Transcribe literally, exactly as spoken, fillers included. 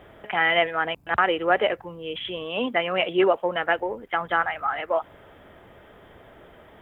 ခံရတဲ့မြန်မာနိုင်ငံသားတွေလိုအပ်တဲ့အကူအညီရှိရင်တန်ရုံးရဲ့အရေးပေါ်ဖုန်းနံပါတ်ကိုအကြောင်းကြားနိုင်ပါတယ်ပေါ့